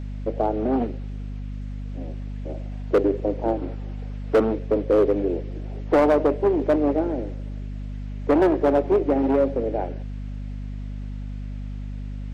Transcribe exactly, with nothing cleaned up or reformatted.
ประการนั่งจะดิบในท่านเป็นเป็นเตยกันอยู่ตัวเราจะพึ่งกันไม่ได้จะนั่งสมาธิอย่างเดียวก็ไม่ได้